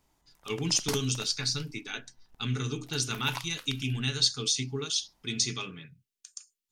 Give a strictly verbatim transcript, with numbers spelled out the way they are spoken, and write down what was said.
Alguns turons d'escassa entitat, amb reductes de màquia i timonedes calcícoles, principalment.